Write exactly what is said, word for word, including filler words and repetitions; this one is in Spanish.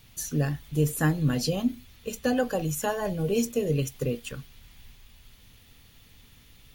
La isla de Saint-Mayen está localizada al noreste del estrecho.